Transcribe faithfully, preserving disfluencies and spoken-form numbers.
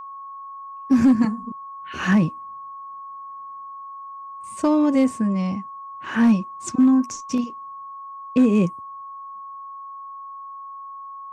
はい。そうですね。はい。そのうち、ええ、ええ